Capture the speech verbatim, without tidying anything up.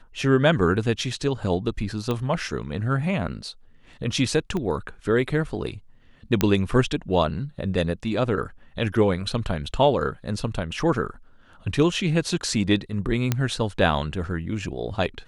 She remembered that she still held the pieces of mushroom in her hands, and she set to work very carefully, nibbling first at one and then at the other, and growing sometimes taller and sometimes shorter, until she had succeeded in bringing herself down to her usual height.